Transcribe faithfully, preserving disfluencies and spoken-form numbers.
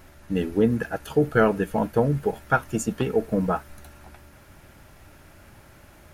Mais Wind a trop peur des fantômes pour participer au combat.